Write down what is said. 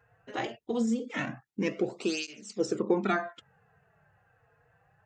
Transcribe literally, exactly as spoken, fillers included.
vai cozinhar, né? Porque se você for comprar